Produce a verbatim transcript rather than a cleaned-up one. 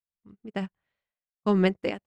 Mitä kommentteja